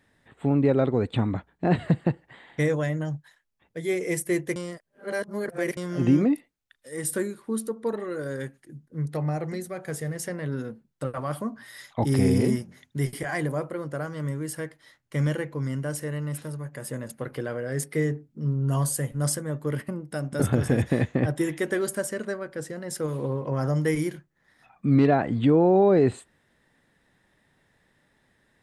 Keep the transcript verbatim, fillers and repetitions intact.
Fue un día largo de chamba. Qué bueno. Oye, este, te... em, Dime. estoy justo por eh, tomar mis vacaciones en el trabajo Ok. y dije, ay, le voy a preguntar a mi amigo Isaac qué me recomienda hacer en estas vacaciones, porque la verdad es que no sé, no se me ocurren tantas cosas. ¿A ti qué te gusta hacer de vacaciones o, o o a dónde ir? Mira, yo,